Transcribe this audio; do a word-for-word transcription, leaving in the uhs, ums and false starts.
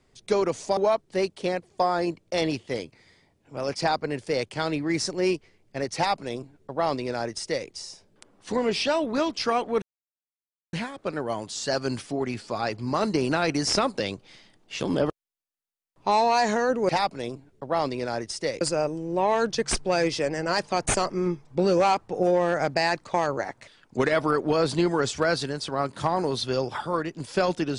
go to follow up, they can't find anything. Well, it's happened in Fayette County recently, and it's happening around the United States. For Michelle Wiltrout, what happened around seven forty-five Monday night is something she'll never. All I heard was happening around the United States. It was a large explosion, and I thought something blew up or a bad car wreck. Whatever it was, numerous residents around Connellsville heard it and felt it as